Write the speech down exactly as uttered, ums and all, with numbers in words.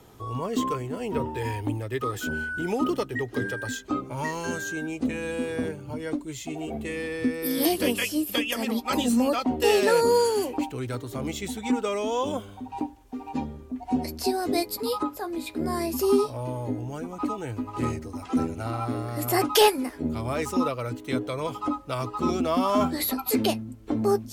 お前しかいないんだって。みんな出ただし、妹だってどっか行っちゃったし。あー死にてー、早く死にてー。家で静かにこもってろ。一人だと寂しすぎるだろ。うちは別に寂しくないし。ああ、お前は去年デートだったよな。ふざけんな。かわいそうだから来てやったの。泣くな。嘘つけ。ぼっち